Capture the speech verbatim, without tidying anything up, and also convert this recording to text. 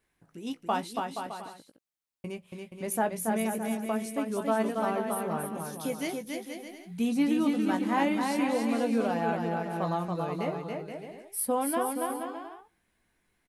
İlk başta hani mesela bizim ilk başta Yoda'yla Darla vardı. İki kedi deliriyordum ben. Her şeyi onlara göre ayarlıyordum falan böyle. Sonra